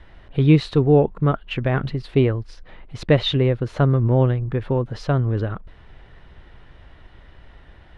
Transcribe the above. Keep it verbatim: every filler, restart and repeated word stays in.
He used to walk much about his fields, especially of a summer morning before the sun was up.